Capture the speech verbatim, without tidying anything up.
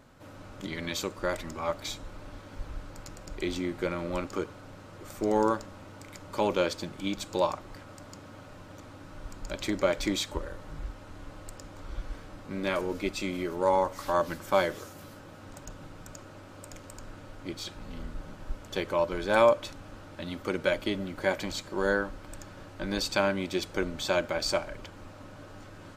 your initial crafting box is you're going to want to put four coal dust in each block, a two by two square, and that will get you your raw carbon fiber. You take all those out and you put it back in your crafting square, and this time you just put them side by side.